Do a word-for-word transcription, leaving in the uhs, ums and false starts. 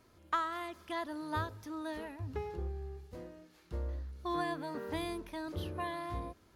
I got a lot to learn. Well, then think and try.